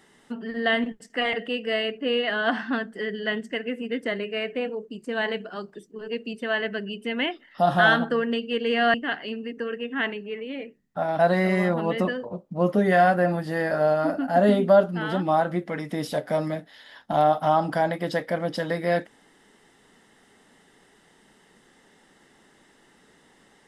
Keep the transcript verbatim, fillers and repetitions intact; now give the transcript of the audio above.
Lunch करके गए थे, लंच करके सीधे चले गए थे वो पीछे वाले अ, स्कूल के पीछे वाले बगीचे में हाँ हाँ आम हाँ। तोड़ने के लिए और खा- इमली तोड़ के खाने के लिए। तो अरे वो हमने तो तो वो तो याद है मुझे। अ, अरे एक बार मुझे हाँ। मार भी पड़ी थी इस चक्कर में। अ, आम खाने के चक्कर में चले गए